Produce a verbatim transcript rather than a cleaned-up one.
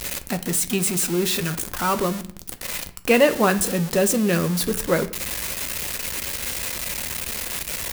at this easy solution of the problem. Get at once a dozen gnomes with rope.